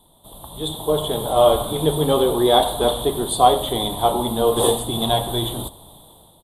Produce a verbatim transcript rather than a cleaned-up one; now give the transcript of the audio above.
Just a question, uh, even if we know that it reacts to that particular side chain, how do we know that it's the inactivation